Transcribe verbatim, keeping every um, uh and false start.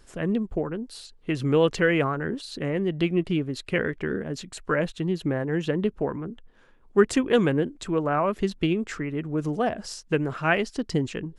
depth and importance, his military honors, and the dignity of his character, as expressed in his manners and deportment, were too eminent to allow of his being treated with less than the highest attention